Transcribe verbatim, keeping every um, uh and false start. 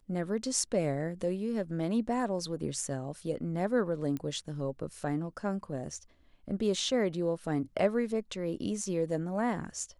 Never despair, though you have many battles with yourself, yet never relinquish the hope of final conquest, and be assured you will find every victory easier than the last.